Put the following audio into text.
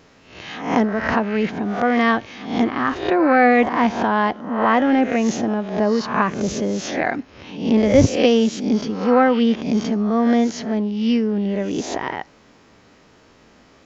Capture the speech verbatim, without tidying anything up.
and recovery from burnout. And afterward, I thought, why don't I bring some of those practices here into this space, into your week, into moments when you need a reset.